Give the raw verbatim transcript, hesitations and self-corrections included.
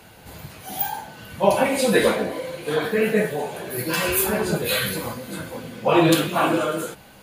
어, 활기찬 될 것 같아요. 내가 때릴 때 더, 활기찬 될 것 같아요. 머리는 좀 안 들어가요.